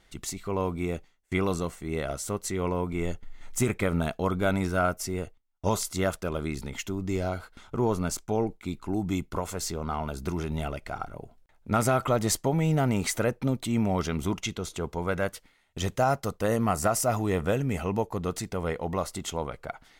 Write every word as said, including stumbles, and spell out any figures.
psychológie, filozofie a sociológie, cirkevné organizácie, hostia v televíznych štúdiách, rôzne spolky, kluby, profesionálne združenia lekárov. Na základe spomínaných stretnutí môžem s určitosťou povedať, že táto téma zasahuje veľmi hlboko do citovej oblasti človeka,